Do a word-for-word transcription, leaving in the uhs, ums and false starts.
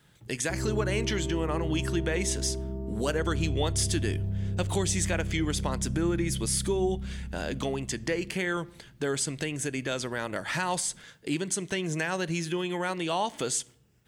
Exactly what Andrew's doing on a weekly basis. Whatever he wants to do. Of course, he's got a few responsibilities with school, uh, going to daycare. There are some things that he does around our house, even some things now that he's doing around the office.